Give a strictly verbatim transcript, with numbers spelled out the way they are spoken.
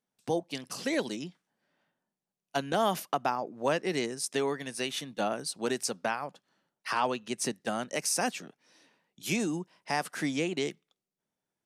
spoken clearly enough about what it is the organization does, what it's about, how it gets it done, et cetera. You have created